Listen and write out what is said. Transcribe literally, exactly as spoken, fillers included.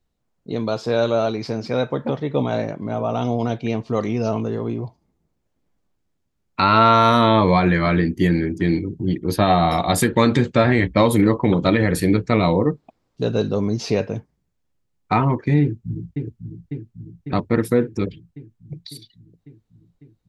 Y en base a la licencia de Puerto Rico me, me avalan una aquí en Florida, donde yo vivo. Ah, vale, vale, entiendo, entiendo. Y, o sea, ¿hace cuánto estás en Estados Unidos como tal ejerciendo esta labor? Desde el dos mil siete. Ah, ok. Está perfecto.